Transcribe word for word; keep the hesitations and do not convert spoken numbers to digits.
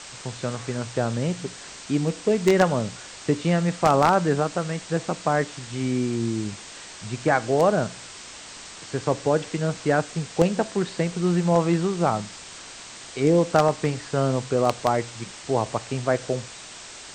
funciona o financiamento. E muito doideira, mano. Você tinha me falado exatamente dessa parte de, de que agora você só pode financiar cinquenta por cento dos imóveis usados. Eu tava pensando pela parte de, porra, pra quem vai comprar,